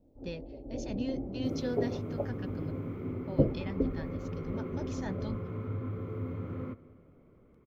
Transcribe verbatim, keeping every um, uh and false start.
で、私は流、流暢な人価格の方を選んでたんですけど、ま、マキさんどう